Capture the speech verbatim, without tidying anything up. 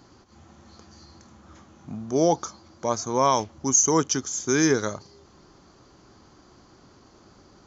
бог послал кусочек сыра